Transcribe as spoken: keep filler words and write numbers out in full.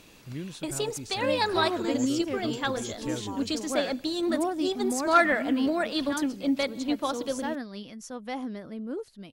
It seems very unlikely that super intelligence, which is to say a being that's even smarter and more able to invent new possibilities, suddenly and so vehemently moved me.